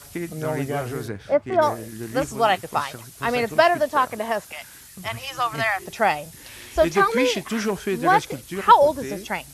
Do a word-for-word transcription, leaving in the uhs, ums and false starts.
Dans l'Édouard Joseph. It feels, this is what I could find. I mean, it's better than talking to Hesketh, and he's over there at the train. So tell me, what, how old is this train?